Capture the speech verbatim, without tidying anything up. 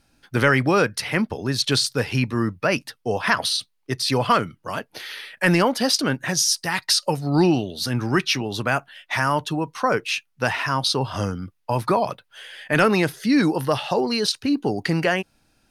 The very word temple is just the Hebrew beit, or house. It's your home, right? And the Old Testament has stacks of rules and rituals about how to approach the house or home of God. And only a few of the holiest people can gain